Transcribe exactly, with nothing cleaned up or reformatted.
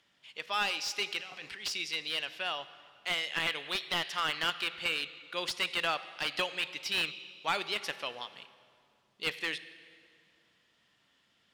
If I stink it up in preseason in the N F L and I had to wait that time, not get paid, go stink it up, I don't make the team, why would the X F L want me? If there's